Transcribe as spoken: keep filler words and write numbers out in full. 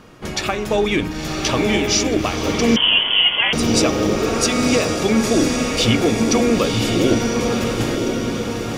拆包运承运数百个中级项目，经验丰富，提供中文服务。